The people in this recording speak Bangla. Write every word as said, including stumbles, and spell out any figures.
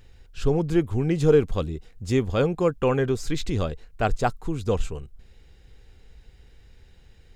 সমুদ্রে ঘূর্ণিঝড়ের ফলে যে ভয়ঙ্কর টর্নেডো সৃষ্টি হয় তার চাক্ষুষ দর্শন